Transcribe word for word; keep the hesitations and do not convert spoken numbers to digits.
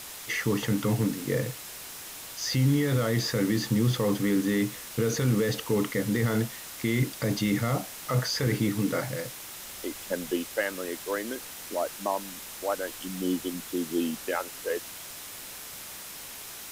ਸ਼ੋਸ਼ਣ ਤੋਂ ਹੁੰਦੀ ਹੈ। Senior right service new south Wales ਦੇ ਰਸਲ ਵੈਸਟਕੋਟ ਕਹਿੰਦੇ ਹਨ ਕਿ ਅਜਿਹਾ ਅਕਸਰ ਹੀ ਹੁੰਦਾ ਹੈ। It can be family agreements like, Mum, why don't you move into the downstairs